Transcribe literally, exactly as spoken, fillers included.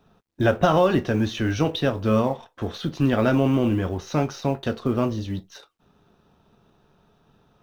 La parole est à Monsieur Jean-Pierre Door pour soutenir l'amendement numéro cinq cent quatre-vingt-dix-huit.